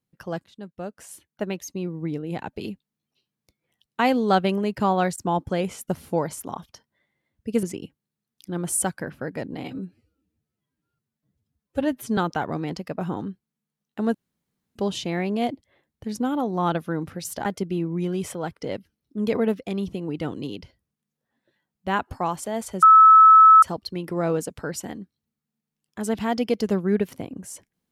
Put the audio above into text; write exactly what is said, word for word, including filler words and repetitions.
collection of books that makes me really happy. I lovingly call our small place the Forest Loft because it's easy, and I'm a sucker for a good name. But it's not that romantic of a home. And with people sharing it, there's not a lot of room for stuff to be really selective and get rid of anything we don't need. That process has helped me grow as a person, as I've had to get to the root of things.